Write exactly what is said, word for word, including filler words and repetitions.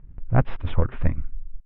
That's the sort of thing